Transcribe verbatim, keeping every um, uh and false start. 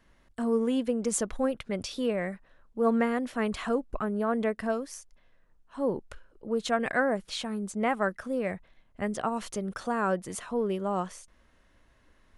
Oh, leaving disappointment here, will man find hope on yonder coast? Hope, which on earth shines never clear, and often clouds is wholly lost.